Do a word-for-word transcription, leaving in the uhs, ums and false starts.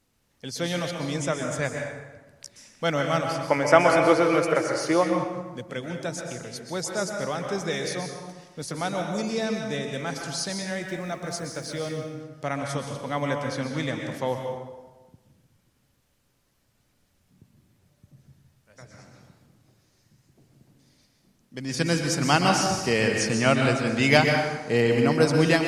El sueño nos comienza a vencer. Bueno, hermanos, comenzamos entonces nuestra sesión de preguntas y respuestas, pero antes de eso, nuestro hermano William de The Master's Seminary tiene una presentación para nosotros. Pongámosle atención. William, por favor. Bendiciones, mis hermanos, que el Señor les bendiga. Eh, mi nombre es William.